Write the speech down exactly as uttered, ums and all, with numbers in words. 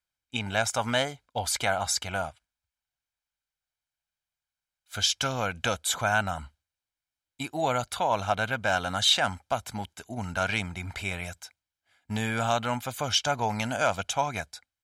Inläst av mig, Oskar Askelöv. Förstör dödsstjärnan. I åratal hade rebellerna kämpat mot det onda rymdimperiet. Nu hade de för första gången övertaget